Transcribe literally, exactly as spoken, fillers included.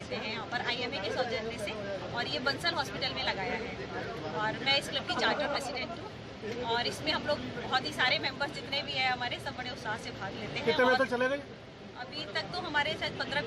हैं यहाँ पर आई एम ए के सौजन्य से और ये बंसल हॉस्पिटल में लगाया है और मैं इस क्लब की चार्टर प्रेसिडेंट हूँ और इसमें हम लोग बहुत ही सारे मेंबर्स जितने भी हैं हमारे सब बड़े उत्साह से भाग लेते हैं। कितने बजे तक चलेगा? अभी तक तो हमारे शायद पंद्रह